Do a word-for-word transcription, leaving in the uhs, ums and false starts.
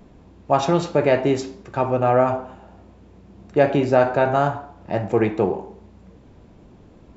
Mushroom Spaghetti Carbonara Yakizakana and Burrito